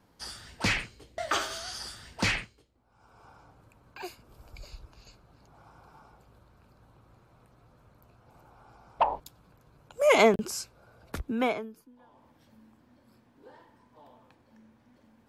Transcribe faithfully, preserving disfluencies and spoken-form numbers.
Mittens. Mittens.